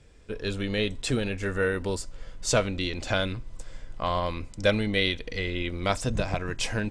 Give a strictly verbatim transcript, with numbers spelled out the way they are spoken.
is we made two integer variables, seventy and ten. Um, then we made a method that had a return